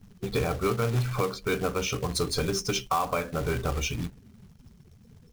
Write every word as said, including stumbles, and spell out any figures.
D D R bürgerlich, volksbildnerische und sozialistisch arbeitnerbildnerische Ideen.